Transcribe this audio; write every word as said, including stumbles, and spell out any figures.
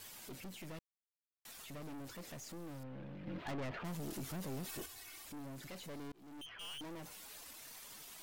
et puis tu vas tu vas les montrer de façon euh, aléatoire ou, ou pas d'ailleurs, mais en tout cas tu vas les, les montrer en